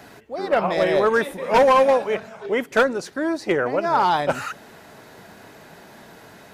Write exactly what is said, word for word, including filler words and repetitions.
Wait a minute. Oh, wait, we're ref oh, oh, oh, we, we've turned the screws here. Hang what on.